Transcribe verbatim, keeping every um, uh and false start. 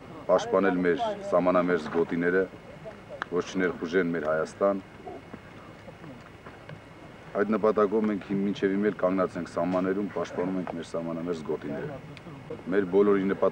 պաշտպանել մեր սահմանամերձ գոտիները, ոչ չներխուժեն մեր Հայաստան։ Այդ նպատակով մենք մինչև հիմա կանգնած ենք սահմաններում, պաշտպանում ենք մեր սահմանամերձ գոտիները։ Մեր բոլորի նպատակը